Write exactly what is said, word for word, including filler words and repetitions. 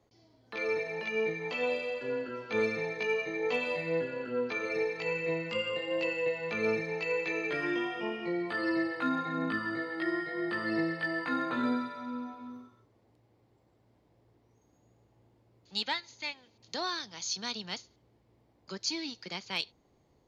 にばん線ドアが閉まります。ご注意ください。